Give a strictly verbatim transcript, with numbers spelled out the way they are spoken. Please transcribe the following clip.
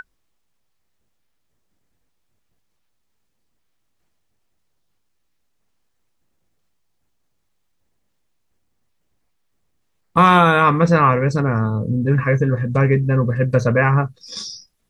اه عامة العربيات انا من ضمن الحاجات اللي بحبها جدا وبحب اتابعها.